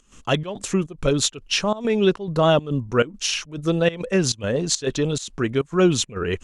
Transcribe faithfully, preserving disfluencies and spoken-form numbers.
I got through the post a charming little diamond brooch with the name Esme set in a sprig of rosemary.